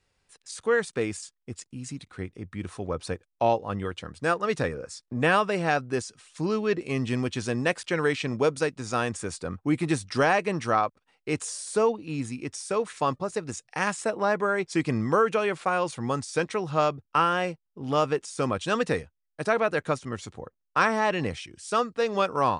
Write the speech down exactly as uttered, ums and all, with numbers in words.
Squarespace, it's easy to create a beautiful website all on your terms. Now, let me tell you this. Now they have this Fluid Engine, which is a next-generation website design system where you can just drag and drop. It's so easy. It's so fun. Plus, they have this asset library so you can merge all your files from one central hub. I love it so much. Now, let me tell you, I talk about their customer support. I had an issue. Something went wrong.